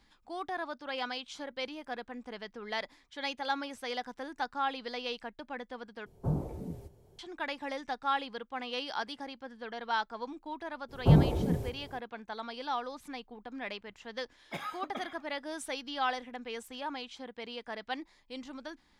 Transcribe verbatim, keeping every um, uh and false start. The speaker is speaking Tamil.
கூட்டுறவுத்துறை அமைச்சர் பெரிய கருப்பன் தெரிவித்துள்ளார். சென்னை தலைமை செயலகத்தில் தக்காளி விலையை கட்டுப்படுத்துவது ரேஷன் கடைகளில் தக்காளி விற்பனையை அதிகரிப்பது தொடர்பாகவும் கூட்டுறவுத்துறை அமைச்சர் பெரிய கருப்பன் தலைமையில் ஆலோசனைக் கூட்டம் நடைபெற்றது. கூட்டத்திற்கு பிறகு செய்தியாளர்களிடம் பேசிய அமைச்சர் பெரிய கருப்பன், இன்று முதல்